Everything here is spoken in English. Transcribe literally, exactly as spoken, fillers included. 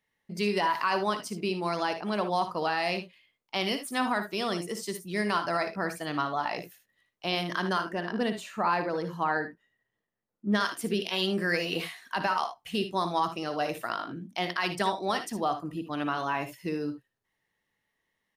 do that. I want to be more like, I'm going to walk away, and it's no hard feelings. It's just, you're not the right person in my life. And I'm not going to, I'm going to try really hard not to be angry about people I'm walking away from. And I don't want to welcome people into my life who